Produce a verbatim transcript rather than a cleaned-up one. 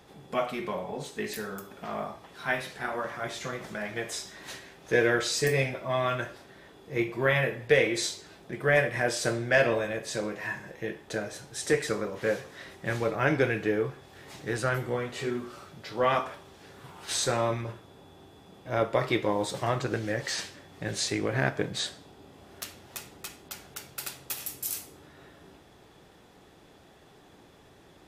buckyballs. These are uh, high power, high strength magnets that are sitting on a granite base. The granite has some metal in it, so it, it uh, sticks a little bit. And what I'm going to do is I'm going to drop some uh, buckyballs onto the mix and see what happens.